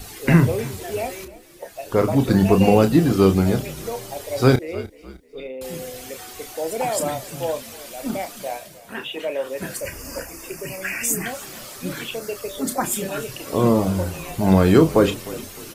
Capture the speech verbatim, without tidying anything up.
Каргу-то не подмолодили заодно, нет? Смотри. А, мое почти.